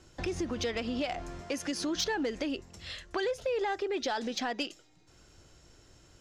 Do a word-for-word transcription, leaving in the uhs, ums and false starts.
से गुजर रही है। इसकी सूचना मिलते ही पुलिस ने इलाके में जाल बिछा दी।